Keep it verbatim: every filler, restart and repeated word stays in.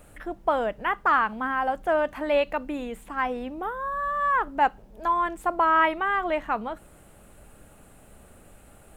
คือเปิดหน้าต่างมาแล้วเจอทะเลกระบี่ใสมากแบบนอนสบายมากเลยค่ะเมื่อ